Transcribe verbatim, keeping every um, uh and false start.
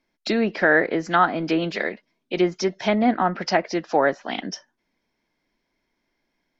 Duiker is not endangered; it is dependent on protected forest land.